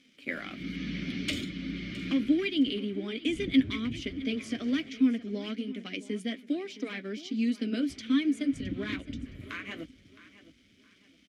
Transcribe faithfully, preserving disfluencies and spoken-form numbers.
care of. Avoiding eighty-one isn't an option thanks to electronic logging devices that force drivers to use the most time-sensitive route. I have a